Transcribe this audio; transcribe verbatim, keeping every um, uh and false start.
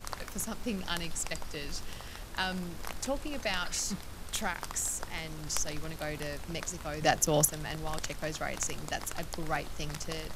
for something unexpected. Um, talking about tracks, and so you want to go to Mexico, that's awesome, and while Checo's racing, that's a great thing to